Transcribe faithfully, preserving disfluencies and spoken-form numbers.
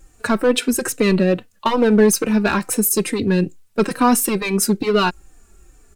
Coverage was expanded, all members would have access to treatment, but the cost savings would be less.